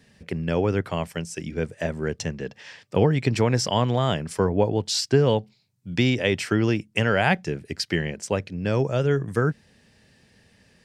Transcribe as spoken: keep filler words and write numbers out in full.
like no other conference that you have ever attended. Or you can join us online for what will still be a truly interactive experience like no other virtual